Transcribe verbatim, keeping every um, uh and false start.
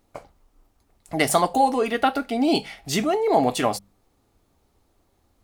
で、そのコードを入れた時に、自分にももちろん